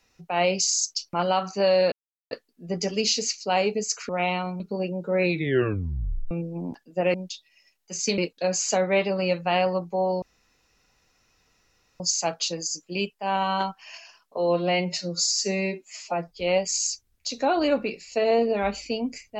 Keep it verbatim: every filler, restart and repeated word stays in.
based. I love the the delicious flavours around simple ingredients that are, the sim- are so readily available, such as blita or lentil soup, fajies. To go a little bit further, I think that